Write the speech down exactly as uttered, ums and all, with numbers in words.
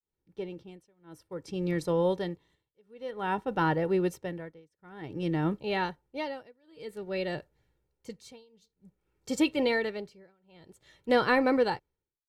getting cancer when I was fourteen years old. And if we didn't laugh about it, we would spend our days crying, you know? Yeah. Yeah, no, it really is a way to to change, to take the narrative into your own hands. No, I remember that